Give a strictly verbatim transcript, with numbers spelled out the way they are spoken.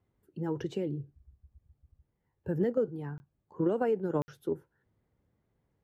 i nauczycieli. Pewnego dnia królowa jednorożców